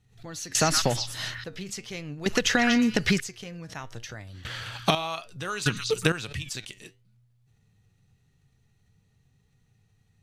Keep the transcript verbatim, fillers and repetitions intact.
more successful? The Pizza King with the train, the Pizza King without the train? Uh, there is a there is a Pizza King.